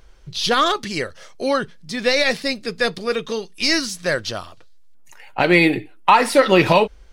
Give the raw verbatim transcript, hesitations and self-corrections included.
job here? Or do they, I think that the political is their job? I mean, I certainly hope